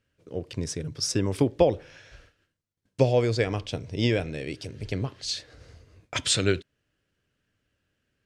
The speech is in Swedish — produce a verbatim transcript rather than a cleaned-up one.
Och ni ser den på C More Fotboll. Vad har vi att säga om matchen? Det är ju en, vilken, vilken match. Absolut.